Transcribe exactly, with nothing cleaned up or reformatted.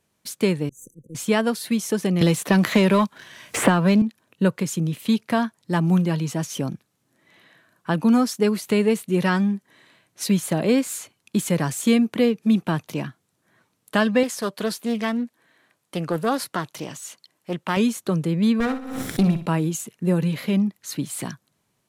Ustedes, apreciados suizos en el extranjero, saben lo que significa la mundialización. Algunos de ustedes dirán, Suiza es y será siempre mi patria. Tal vez otros digan, tengo dos patrias, el país donde vivo y mi país de origen, Suiza.